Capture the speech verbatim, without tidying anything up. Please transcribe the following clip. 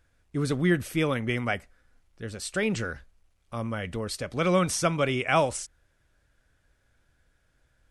it was a weird feeling being like, there's a stranger on my doorstep, let alone somebody else.